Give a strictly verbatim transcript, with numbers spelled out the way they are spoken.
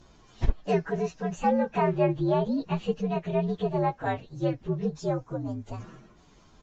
El corresponsal local del diari ha fet una crònica de l'acord i el públic ja ho comenta.